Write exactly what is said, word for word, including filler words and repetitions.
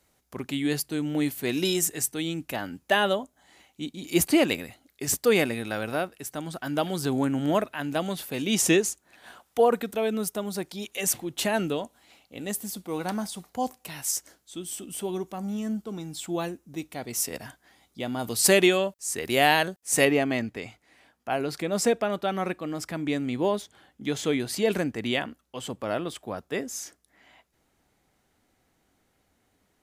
porque yo estoy muy feliz, estoy encantado y, y estoy alegre. Estoy alegre, la verdad. Estamos, andamos de buen humor, andamos felices porque otra vez nos estamos aquí escuchando en este su programa, su podcast, su, su, su agrupamiento mensual de cabecera llamado Serio, Serial, Seriamente. Para los que no sepan o todavía no reconozcan bien mi voz, yo soy Osiel Rentería, oso para los cuates.